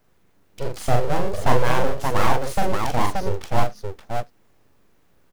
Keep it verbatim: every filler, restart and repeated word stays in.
Die Zündung vernahmen zwei bis fünf Kerzen.